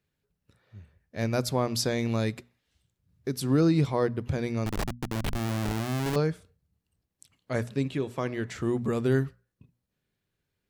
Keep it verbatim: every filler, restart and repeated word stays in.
And that's why I'm saying, like, it's really hard depending on the life. I think you'll find your true brother